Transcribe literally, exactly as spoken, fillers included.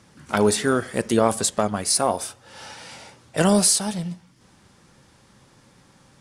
I was here at the office by myself, and all of a sudden,